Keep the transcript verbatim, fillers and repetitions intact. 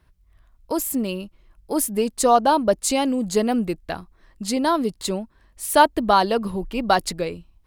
ਉਸ ਨੇ ਉਸ ਦੇ ਚੌਦਾਂ ਬੱਚਿਆਂ ਨੂੰ ਜਨਮ ਦਿੱਤਾ, ਜਿਨ੍ਹਾਂ ਵਿੱਚੋਂ ਸੱਤ ਬਾਲਗ ਹੋ ਕੇ ਬਚ ਗਏ।